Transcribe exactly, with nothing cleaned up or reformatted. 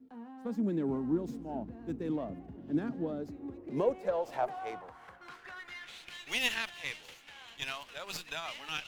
especially when they were real small, that they loved. And that was, motels have cable. We didn't have cable. You know, that was a doubt. We're not